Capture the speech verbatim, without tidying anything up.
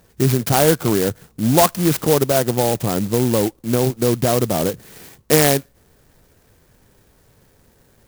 his entire career. Luckiest quarterback of all time, the LOAT, no, no doubt about it. And